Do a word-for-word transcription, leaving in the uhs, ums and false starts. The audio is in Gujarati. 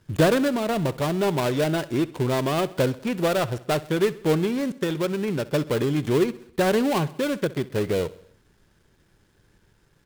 જ્યારે મેં મારા મકાનના માળિયાના એક ખૂણામાં કલ્કી દ્વારા હસ્તાક્ષરિત પોન્નિયિન સેલ્વનની નકલ પડેલી જોઈ ત્યારે હું આશ્ચર્યચકિત થઈ ગયો.